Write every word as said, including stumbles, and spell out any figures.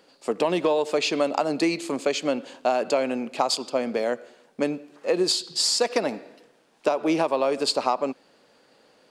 for Donegal fishermen, and indeed from fishermen uh, down in Castletownbere. I mean, it is sickening that we have allowed this to happen.